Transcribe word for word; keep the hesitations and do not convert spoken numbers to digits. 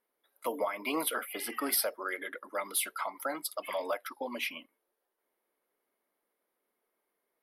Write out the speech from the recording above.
The windings are physically separated around the circumference of an electrical machine.